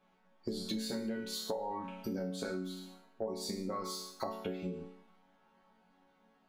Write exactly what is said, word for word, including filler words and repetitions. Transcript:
His descendants called themselves Oisingas after him.